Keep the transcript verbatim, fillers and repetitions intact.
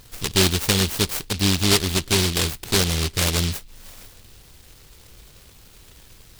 Reported seventy-six degrees here is reported as coronary problems.